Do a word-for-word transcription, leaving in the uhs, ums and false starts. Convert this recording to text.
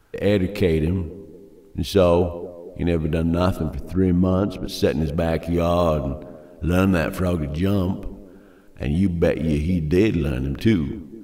educate him. And so he never done nothing for three months but sit in his backyard and learn that frog to jump. And you bet you he did learn him too.